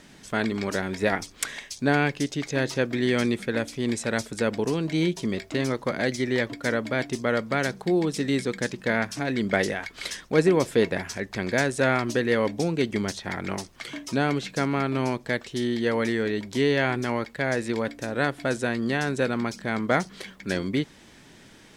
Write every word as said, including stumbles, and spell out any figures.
Fani Muramvya. Na kitita cha bilioni thelathini sarafu za Burundi kimetengwa kwa ajili ya kukarabati barabara kuu zilizo katika hali mbaya. Waziri wa fedha alitangaza mbele ya wabunge Jumatano. Na mshikamano kati ya waliorejea na wakazi wa tarafa za Nyanza na Makamba unayumbi